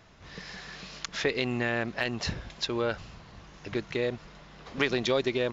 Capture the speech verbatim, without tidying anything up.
fitting um, end to a, a good game. Really enjoyed the game.